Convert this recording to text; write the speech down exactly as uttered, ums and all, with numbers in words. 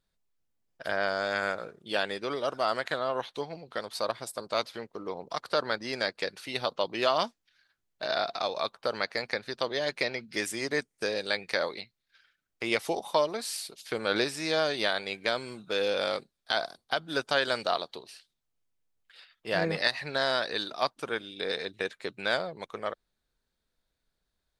آه يعني دول الأربع أماكن أنا روحتهم، وكانوا بصراحة استمتعت فيهم كلهم. أكتر مدينة كان فيها طبيعة، آه أو أكتر مكان كان فيه طبيعة، كانت جزيرة آه، لانكاوي. هي فوق خالص في ماليزيا، يعني جنب آه، آه، قبل تايلاند على طول. ايوه. يعني احنا القطر اللي, اللي ركبناه ما كنا